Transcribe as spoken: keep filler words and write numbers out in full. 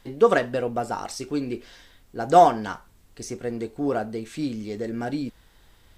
dovrebbero basarsi. Quindi la donna che si prende cura dei figli e del marito